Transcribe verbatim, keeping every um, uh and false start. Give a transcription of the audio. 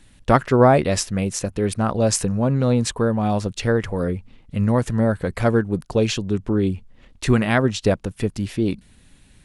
Doctor Wright estimates that there is not less than one million square miles of territory in North America covered with glacial debris to an average depth of fifty feet.